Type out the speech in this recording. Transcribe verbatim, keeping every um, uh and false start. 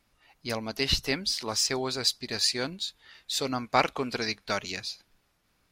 I al mateix temps les seues aspiracions són en part contradictòries.